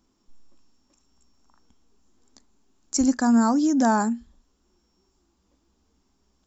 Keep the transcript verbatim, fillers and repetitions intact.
телеканал еда